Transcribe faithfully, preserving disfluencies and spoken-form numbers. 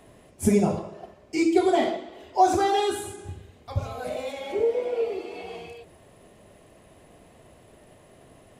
次のいっきょくめおしまいです。